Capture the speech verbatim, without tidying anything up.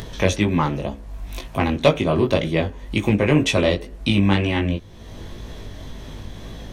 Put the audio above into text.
que es diu mandra. Quan em toqui la loteria, hi compraré un xalet i me n'hi aniré.